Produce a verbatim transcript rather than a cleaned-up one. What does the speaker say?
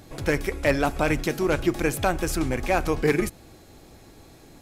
Tech è l'apparecchiatura più prestante sul mercato per